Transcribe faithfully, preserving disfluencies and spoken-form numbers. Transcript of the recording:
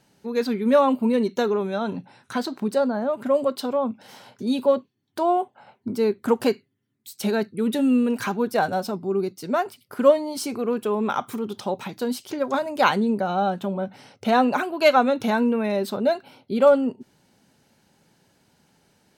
미국에서 유명한 공연이 있다 그러면 가서 보잖아요. 그런 것처럼 이것도 이제 그렇게 제가 요즘은 가보지 않아서 모르겠지만 그런 식으로 좀 앞으로도 더 발전시키려고 하는 게 아닌가. 정말 대학 한국에 가면 대학로에서는 이런